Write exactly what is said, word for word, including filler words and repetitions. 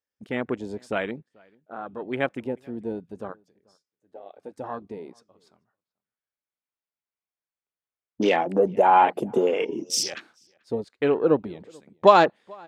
camp, which is exciting. Uh, but we have to get through the, the dark days, the dog, the dog days of summer. Yeah, the dark days. Yeah. So it's, it'll it'll be interesting. But